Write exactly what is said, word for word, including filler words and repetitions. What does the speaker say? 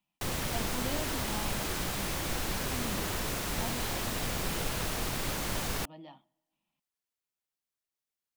Treballar.